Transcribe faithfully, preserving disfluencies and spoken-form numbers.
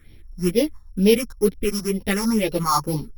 இது மெரிட் உட்பிரிவின் தலைமையகமாகும்.